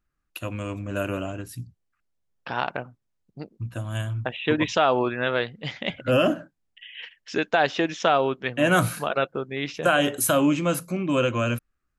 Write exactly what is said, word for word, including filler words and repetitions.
que é o meu melhor horário, assim. Cara, Então é. tá cheio de saúde, né, velho? Hã? Você tá cheio de saúde, meu É, irmão. não. Maratonista. Sa- saúde, mas com dor agora.